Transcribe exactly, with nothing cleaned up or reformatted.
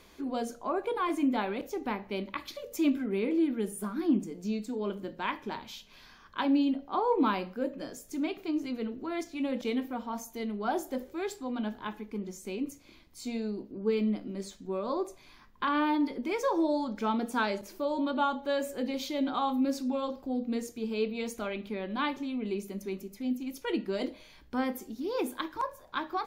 who was organizing director back then, actually temporarily resigned due to all of the backlash. I mean, oh my goodness. To make things even worse, you know, Jennifer Hostin was the first woman of African descent to win Miss World. And there's a whole dramatized film about this edition of Miss World called Misbehavior, starring Keira Knightley, released in twenty twenty. It's pretty good. But yes, I can't, I can't